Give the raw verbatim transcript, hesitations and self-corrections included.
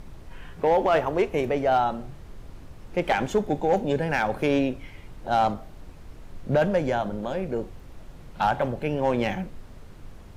Cô Út ơi, không biết thì bây giờ cái cảm xúc của cô Út như thế nào khi uh, đến bây giờ mình mới được ở trong một cái ngôi nhà